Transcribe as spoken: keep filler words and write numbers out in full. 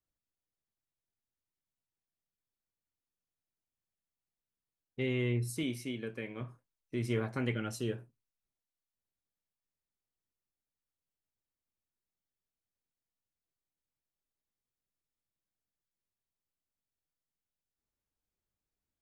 Eh, sí, sí, lo tengo. Sí, sí, es bastante conocido.